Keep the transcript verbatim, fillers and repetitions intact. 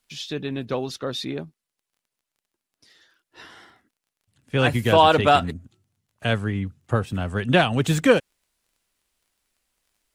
interested in Adolis Garcia? I feel like I you guys thought have about every person I've written down, which is good.